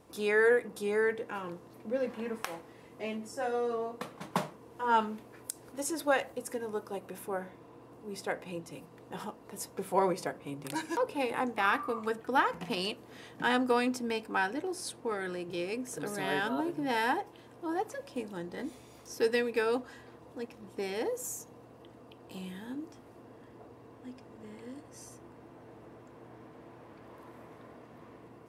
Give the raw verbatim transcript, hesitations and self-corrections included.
geared, geared, um, really beautiful. And so um, this is what it's going to look like before we start painting. Oh, that's before we start painting. Okay, I'm back with black paint. I'm going to make my little swirly gigs I'm around sorry, like that. Oh, that's okay, London. So there we go, like this, and like this.